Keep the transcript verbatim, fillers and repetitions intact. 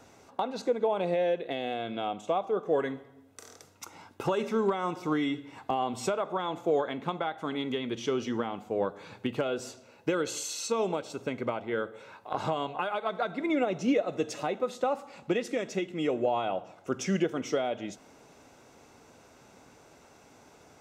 I'm just going to go on ahead and um, stop the recording, play through round three, um, set up round four, and come back for an in-game that shows you round four, because there is so much to think about here. Um, I, I've, I've given you an idea of the type of stuff, but it's going to take me a while for two different strategies.